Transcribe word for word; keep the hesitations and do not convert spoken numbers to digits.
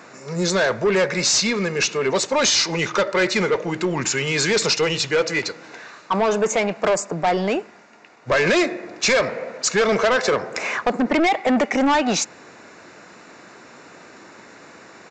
не знаю, более агрессивными, что ли. Вот спросишь у них, как пройти на какую-то улицу, и неизвестно, что они тебе ответят. А может быть, они просто больны? Больны? Чем? Скверным характером? Вот, например, эндокринологически.